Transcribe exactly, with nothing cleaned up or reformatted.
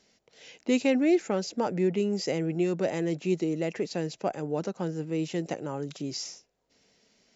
They can range from smart buildings and renewable energy to electric transport and water conservation technologies